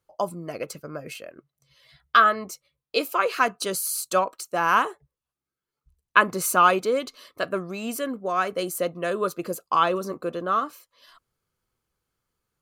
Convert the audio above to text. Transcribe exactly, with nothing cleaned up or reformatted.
of negative emotion. And if I had just stopped there and decided that the reason why they said no was because I wasn't good enough,